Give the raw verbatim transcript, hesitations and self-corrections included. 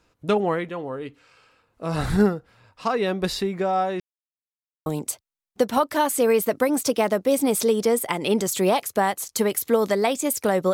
Don't worry, don't worry. Uh, hi, Embassy guys. Point. The podcast series that brings together business leaders and industry experts to explore the latest global